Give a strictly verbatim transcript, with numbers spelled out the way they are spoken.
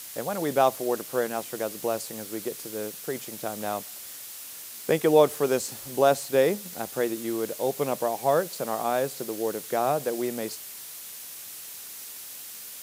And why don't we bow for a word of prayer and ask for God's blessing as we get to the preaching time now. Thank you, Lord, for this blessed day. I pray that you would open up our hearts and our eyes to the Word of God, that we may